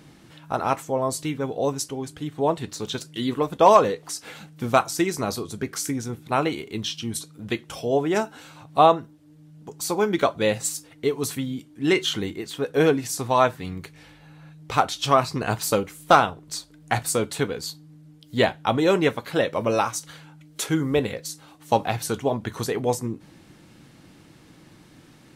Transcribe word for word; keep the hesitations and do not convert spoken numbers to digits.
and add Forlorn Steve were all the stories people wanted, such as Evil of the Daleks. Through that season, as it was a big season finale, it introduced Victoria. Um, so when we got this, it was the, literally, it's the early surviving Patrick Troughton episode found. Episode two is. Yeah, and we only have a clip of the last two minutes from episode one because it wasn't